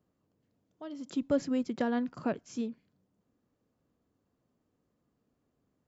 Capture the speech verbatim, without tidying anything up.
what is the cheapest way to Jalan Keris?